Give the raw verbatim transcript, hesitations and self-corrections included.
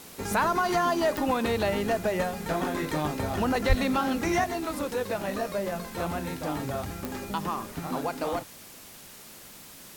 Saramaya ye kumone la ilebeya kamali tanga muna jali mandi ya nusu te be ilebeya kamali tanga aha awata wat